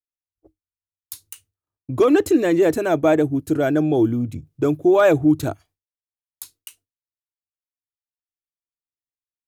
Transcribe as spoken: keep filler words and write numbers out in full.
Gwamnatin Najeriya tana ba da hutun ranar Mauludi don kowa ya huta.